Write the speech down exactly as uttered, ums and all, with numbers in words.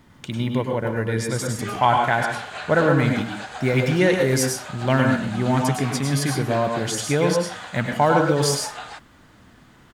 an ebook, whatever it is, listening to podcasts, whatever it may be. The idea is learning. You want to continuously develop your skills, and part of those